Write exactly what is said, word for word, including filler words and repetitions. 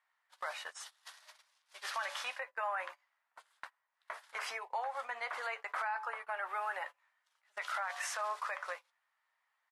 brushes. You just want to keep it going. If you over manipulate the crackle, you're going to ruin it because it cracks so quickly.